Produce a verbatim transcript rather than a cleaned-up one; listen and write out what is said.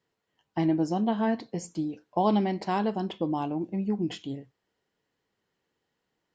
Eine Besonderheit ist die ornamentale Wandbemalung im Jugendstil.